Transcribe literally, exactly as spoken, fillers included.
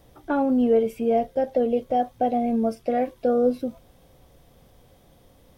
a Universidad Católica para demostrar todo su